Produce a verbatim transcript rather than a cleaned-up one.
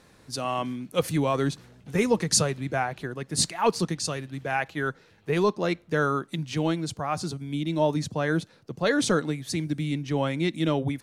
um, a few others. They look excited to be back here. Like the scouts look excited to be back here. They look like they're enjoying this process of meeting all these players. The players certainly seem to be enjoying it. You know, we've